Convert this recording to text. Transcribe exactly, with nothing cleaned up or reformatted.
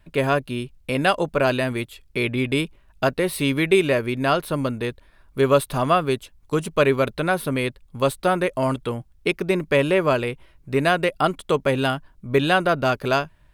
ਕਿਹਾ ਕਿ ਇਨ੍ਹਾਂ ਉਪਰਾਲਿਆਂ ਵਿੱਚ ਏ ਡੀ ਡੀ ਅਤੇ ਸੀ ਵੀ ਡੀ ਲੈਵੀ ਨਾਲ ਸਬੰਧਿਤ ਵਿਵਸਥਾਵਾਂ ਵਿੱਚ ਕੁਝ ਪਰਿਵਰਤਨਾਂ ਸਮੇਤ ਵਸਤਾਂ ਦੇ ਆਉਣ ਤੋਂ ਇੱਕ ਦਿਨ ਪਹਿਲੇ ਵਾਲੇ ਦਿਨਾਂ ਦੇ ਅੰਤ ਤੋਂ ਪਹਿਲਾਂ ਬਿੱਲਾਂ ਦਾ ਦਾਖਲਾ